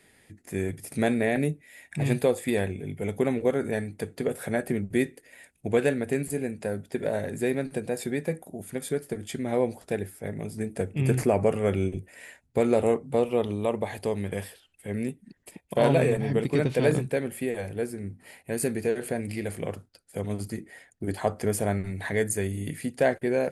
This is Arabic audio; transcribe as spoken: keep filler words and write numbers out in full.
بت- بتتمنى يعني عشان مم. تقعد فيها. البلكونه مجرد يعني انت بتبقى اتخنقت من البيت، وبدل ما تنزل انت بتبقى زي ما انت انت قاعد في بيتك، وفي نفس الوقت انت بتشم هواء مختلف. فاهم قصدي؟ انت مم. بتطلع بره ال... بره بره الاربع حيطان من الاخر، فاهمني؟ اه، ما فلا انا يعني بحب البلكونه كده انت لازم فعلا. تعمل فيها، لازم يعني مثلا بيتعمل فيها نجيله في الارض، فاهم قصدي؟ ويتحط مثلا حاجات زي في بتاع كده